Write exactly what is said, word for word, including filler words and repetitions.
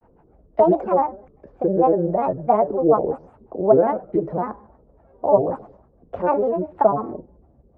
anytime similar that, that was where it was coming from.